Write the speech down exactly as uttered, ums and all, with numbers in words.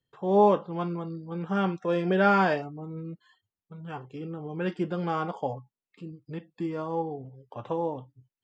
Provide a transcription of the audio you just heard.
โทษ มัน มัน มันห้ามตัวเองไม่ได้อะ มัน มันอยากกินอะ มันไม่ได้กินตั้งนานแล้ว ขอกินนิดเดียว ขอโทษ